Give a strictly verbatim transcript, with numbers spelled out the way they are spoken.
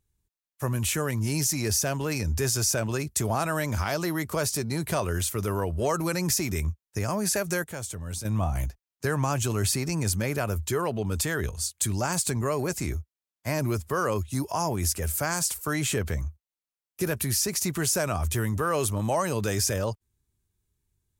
From ensuring easy assembly and disassembly to honoring highly requested new colors for their award-winning seating, they always have their customers in mind. Their modular seating is made out of durable materials to last and grow with you. And with Burrow, you always get fast, free shipping. Get up to sixty percent off during Burrow's Memorial Day sale